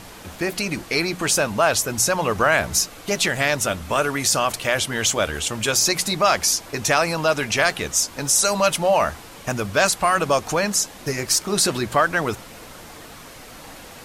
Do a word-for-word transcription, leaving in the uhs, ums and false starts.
fifty to eighty percent less than similar brands. Get your hands on buttery soft cashmere sweaters from just sixty bucks, Italian leather jackets, and so much more. And the best part about Quince, they exclusively partner with